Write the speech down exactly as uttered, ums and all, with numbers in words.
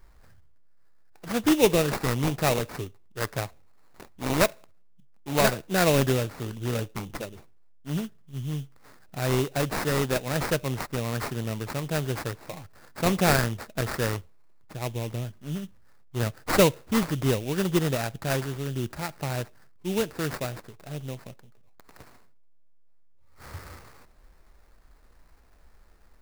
For people to understand, me and Kyle like food. Right, Kyle? Yep. Love it. Not only do I like food, we like food together. Mm-hmm. Mm-hmm. I, I'd say that when I step on the scale and I see the number, sometimes I say, fuck. Sometimes I say, job well done. Mm-hmm. You know, so here's the deal. We're going to get into appetizers. We're going to do top five. Who went first last week? I have no fucking clue.